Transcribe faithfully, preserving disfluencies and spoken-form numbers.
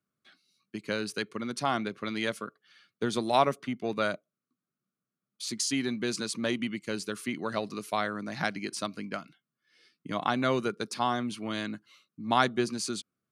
because they put in the time, they put in the effort. There's a lot of people that succeed in business maybe because their feet were held to the fire and they had to get something done. You know, I know that the times when my businesses